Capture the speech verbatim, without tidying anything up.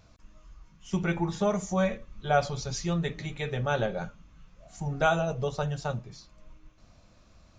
Su precursor fue la Asociación de Críquet de Málaga, fundada dos años antes.